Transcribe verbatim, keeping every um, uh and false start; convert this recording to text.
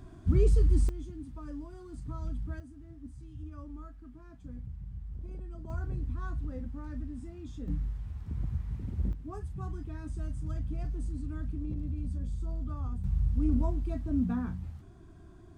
Recent decisions by Loyalist College President and C E O Mark Kirkpatrick paint an alarming pathway to privatization. Once public assets like campuses in our communities are sold off, we won't get them back.